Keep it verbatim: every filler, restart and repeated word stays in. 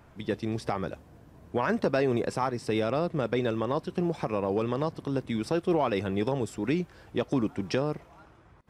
بيئة مستعملة. وعن تباين أسعار السيارات ما بين المناطق المحررة والمناطق التي يسيطر عليها النظام السوري، يقول التجار: